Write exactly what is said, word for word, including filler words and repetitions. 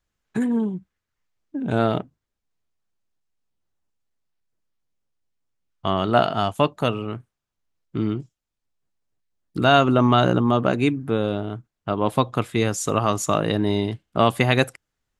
آه. اه لا افكر. مم. لا لما لما ابقى اجيب آه، هبقى افكر فيها الصراحة صع- يعني اه في حاجات